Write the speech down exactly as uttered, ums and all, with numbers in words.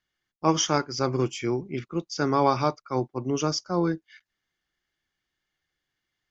Orszak zawrócił i wkrótce mała chatka u podnóża skały